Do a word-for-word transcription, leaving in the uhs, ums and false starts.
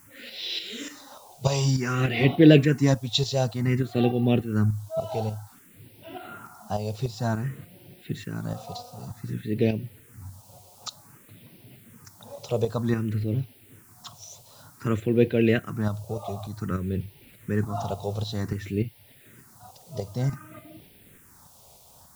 भाई यार हेड पे लग जाती है पीछे से आके, नहीं तो सालों को मार देता हम अकेले। आएगा फिर से आ रहा है फिर से आ रहा है फिर से फिर से फिर गया हम। थोड़ा बैकअप लिया हम थोड़ा थोड़ा फुल बैक कर लिया अपने आप को, क्योंकि थोड़ा मैं मेरे को थोड़ा कवर चाहिए था, इसलिए देखते हैं।